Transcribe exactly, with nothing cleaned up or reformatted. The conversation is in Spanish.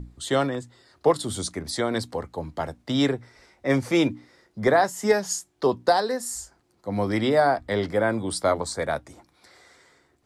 por sus suscripciones, por compartir. En fin, gracias totales, como diría el gran Gustavo Cerati.